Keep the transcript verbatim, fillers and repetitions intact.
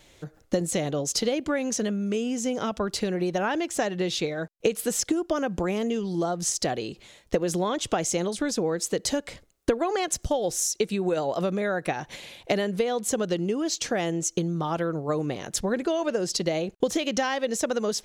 than sandals, today brings an amazing opportunity that I'm excited to share. It's the scoop on a brand new love study that was launched by Sandals Resorts that took the romance pulse, if you will, of America and unveiled some of the newest trends in modern romance. We're going to go over those today. We'll take a dive into some of the most